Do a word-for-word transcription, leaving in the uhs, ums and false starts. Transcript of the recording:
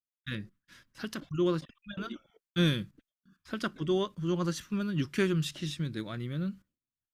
네. 살짝 부족하다 싶으면은 네. 살짝 부족, 부족하다 싶으면은 육회 좀 시키시면 되고 아니면은